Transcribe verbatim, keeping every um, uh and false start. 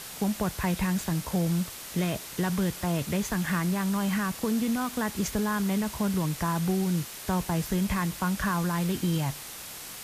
ความปลอดภัยทางสังคมและระเบิดแตกได้สังหารอย่างน้อยห้าคนอยู่นอกรัฐอิสลามในนครหลวงกาบูลต่อไปเชิญทานฟังข่าวรายละเอียด